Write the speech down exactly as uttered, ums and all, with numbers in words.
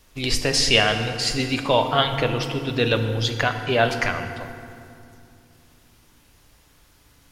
Negli stessi anni si dedicò anche allo studio della musica e al canto.